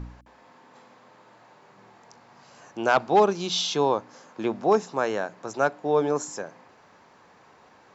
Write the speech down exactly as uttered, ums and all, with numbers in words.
набор еще любовь моя познакомился